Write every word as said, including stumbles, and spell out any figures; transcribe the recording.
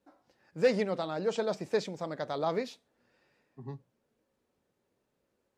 Δεν γινόταν αλλιώς, έλα στη θέση μου θα με καταλάβεις. Mm-hmm.